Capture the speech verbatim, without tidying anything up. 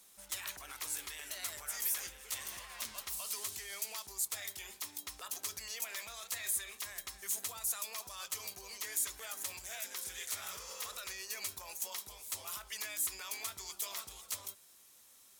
From head to the cloud, what an comfort, comfort, happiness, now what do